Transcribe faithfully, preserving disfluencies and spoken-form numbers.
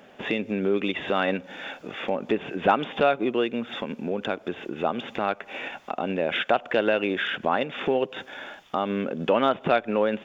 zehnten möglich sein, von, bis Samstag übrigens, von Montag bis Samstag an der Stadtgalerie Schweinfurt. Am Donnerstag, neunzehnten